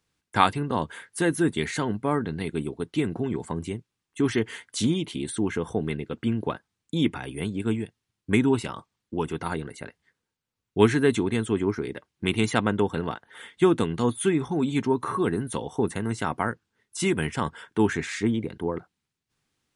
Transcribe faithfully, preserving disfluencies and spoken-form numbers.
打听到在自己上班的那个有个电工有房间，就是集体宿舍后面那个宾馆，一百元一个月。没多想，我就答应了下来。我是在酒店做酒水的，每天下班都很晚，要等到最后一桌客人走后才能下班，基本上都是十一点多了。